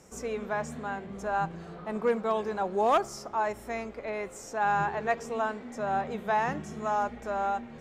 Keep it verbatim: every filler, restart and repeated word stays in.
See investment uh, and Green Building Awards. I think it's uh, an excellent uh, event that uh,